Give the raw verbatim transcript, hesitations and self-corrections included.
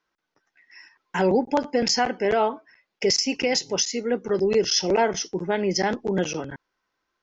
Algú pot pensar, però, que sí que és possible produir solars urbanitzant una zona.